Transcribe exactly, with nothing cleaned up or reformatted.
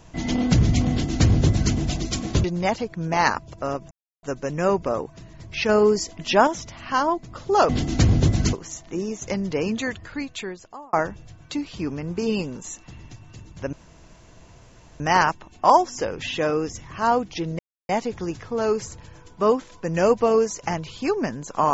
Genetic map of the bonobo shows just how close these endangered creatures are to human beings. The map also shows how genetically close both bonobos and humans are.